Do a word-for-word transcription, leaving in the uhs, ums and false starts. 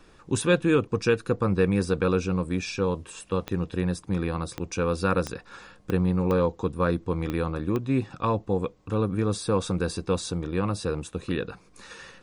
U svetu je od početka pandemije zabeleženo više od sto trinaest miliona slučajeva zaraze. Preminulo je oko dva i po miliona ljudi, a oporavilo se osamdeset osam miliona sedamsto hiljada.